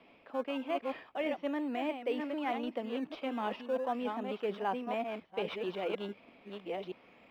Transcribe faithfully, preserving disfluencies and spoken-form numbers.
हो गई है और इस ज़िमन में तेईसवीं आईनी तरमीम छह मार्च को कौमी असम्बली के इजलास में पेश की जाएगी।